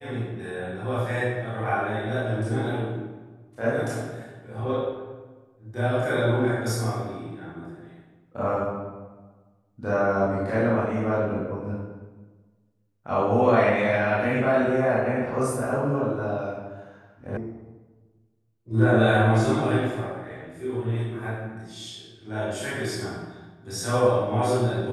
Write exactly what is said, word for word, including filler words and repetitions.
جامد، آه، اللي هو فات قرب عليا، لا ده من زمان قوي. فات. هو ده اكتر البوم بحب اسمعه ليه عامه يعني. اه، ده بيتكلم عن ايه بقى الالبوم ده؟ او هو يعني اغاني بقى اللي هي اغاني حزن قوي ولا؟ لا لا، معظمها اغاني فرح يعني. في اغنيه محدش، لا مش فاكر اسمها، بس هو معظم الالبوم